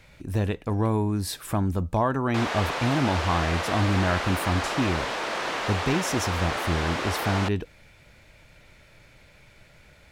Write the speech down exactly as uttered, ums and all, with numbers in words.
that it arose from the bartering of animal hides on the American frontier. The basis of that theory is founded